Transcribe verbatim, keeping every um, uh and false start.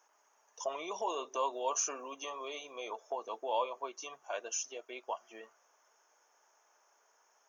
统一后的德国是如今唯一没有获得过奥运会金牌的世界杯冠军。